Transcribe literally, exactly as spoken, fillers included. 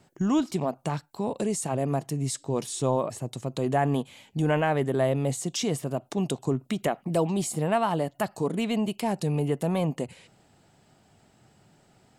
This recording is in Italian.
L'ultimo attacco risale a martedì scorso, è stato fatto ai danni di una nave della M S C, è stata appunto colpita da un missile navale, attacco rivendicato immediatamente